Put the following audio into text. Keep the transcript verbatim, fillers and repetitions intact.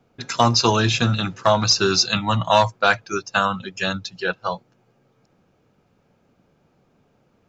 He accepted consolation in promises and went off back to the town again to get help.